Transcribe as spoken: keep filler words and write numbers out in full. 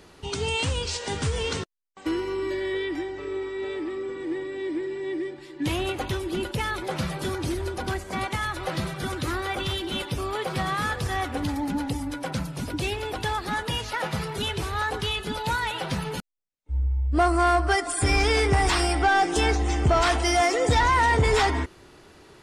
मोहब्बत से नहीं वाकिफ बहुत अनजान लग